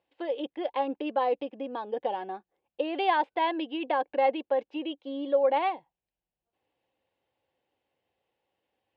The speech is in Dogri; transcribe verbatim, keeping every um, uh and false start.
इक एंटीबायोटिक दी मंग करा नां। एह्दे आस्तै मिगी डाक्टरै दी पर्ची दी की लोड़ ऐ?